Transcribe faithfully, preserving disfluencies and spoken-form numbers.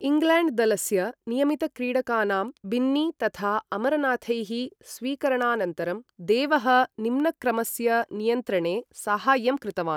England दलस्य नियमितक्रीडकानां बिन्नी तथा अमरनाथैः स्वीकरणानन्तरं देवः निम्नक्रमस्य नियन्त्रणे साहाय्यं कृतवान्।